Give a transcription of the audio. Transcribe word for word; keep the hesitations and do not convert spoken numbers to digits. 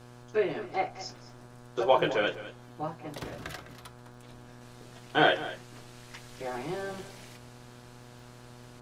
So you know, X. Just walk into it. Walk into it. Alright. Here I am.